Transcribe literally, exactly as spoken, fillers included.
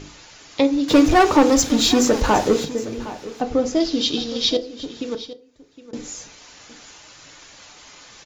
And he can tell common species apart originally, a process which initially took him months.